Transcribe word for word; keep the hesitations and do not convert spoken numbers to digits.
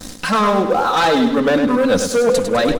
how I remember in a sort of way,